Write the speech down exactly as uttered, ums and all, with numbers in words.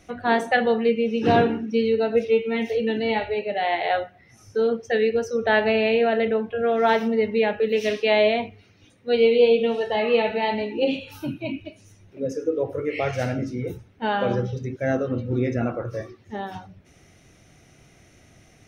तो खासकर बबली दीदी का और जीजू का भी ट्रीटमेंट इन्होंने यहाँ पे कराया है। अब तो सभी को सूट आ गए हैं ये वाले डॉक्टर, और आज मुझे भी यहाँ पे लेकर के आए हैं। मुझे भी यही लोग बताया यहाँ पे आने की। वैसे तो डॉक्टर के पास जाना नहीं चाहिए, हाँ। पर जब कुछ दिक्कत आता तो मजबूरी है, जाना पड़ता है। हाँ।